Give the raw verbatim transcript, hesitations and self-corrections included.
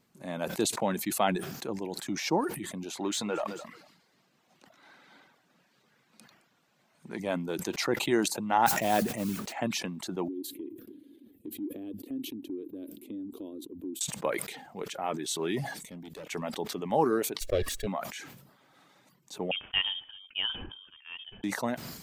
And at this point, if you find it a little too short, you can just loosen it up. Again, the, the trick here is to not add any tension to the wastegate. If you add tension to it, that can cause a boost spike, which obviously can be detrimental to the motor if it spikes too much. So one C-clamp